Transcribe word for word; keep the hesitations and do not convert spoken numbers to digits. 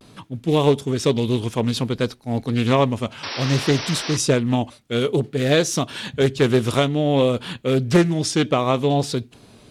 On pourra retrouver ça dans d'autres formations peut-être qu'on qu'on y viendra, mais enfin, en effet, tout spécialement euh, au P S, euh, qui avait vraiment euh, euh, dénoncé par avance